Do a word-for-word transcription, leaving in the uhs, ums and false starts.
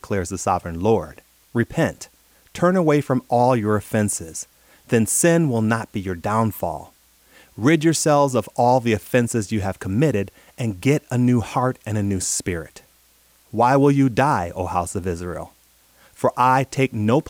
declares the sovereign Lord. Repent, turn away from all your offenses, then sin will not be your downfall. Rid yourselves of all the offenses you have committed and get a new heart and a new spirit. Why will you die, O house of Israel? For I take no